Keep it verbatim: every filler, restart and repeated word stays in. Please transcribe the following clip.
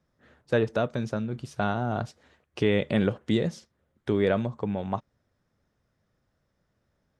O sea, yo estaba pensando quizás que en los pies tuviéramos como más